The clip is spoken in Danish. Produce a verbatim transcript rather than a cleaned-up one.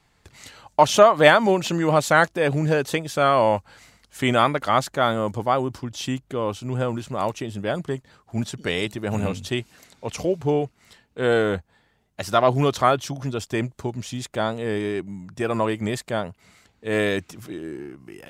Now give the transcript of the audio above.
Og så Vermund, som jo har sagt, at hun havde tænkt sig at finde andre græsgange og på vej ud af politik, og så nu havde hun ligesom aftjent sin værnepligt. Hun er tilbage, det vil hun mm. have os til at tro på. Øh, altså, der var et hundrede og tredive tusind, der stemte på dem sidste gang. Øh, det er der nok ikke næste gang. Øh,